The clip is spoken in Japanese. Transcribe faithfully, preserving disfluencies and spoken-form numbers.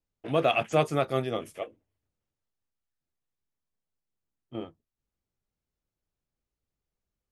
まだ熱々な感じなんですか？うん。